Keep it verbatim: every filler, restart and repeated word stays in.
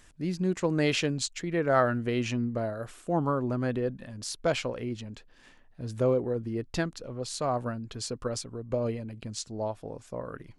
These neutral nations treated our invasion by our former limited and special agent as though it were the attempt of a sovereign to suppress a rebellion against lawful authority.